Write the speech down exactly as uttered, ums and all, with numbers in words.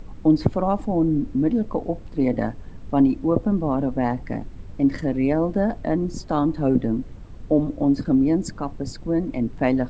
Ons vra vir onmiddellike optrede van die openbare werke en gereelde instandhouding om ons gemeenskappe skoon en veilig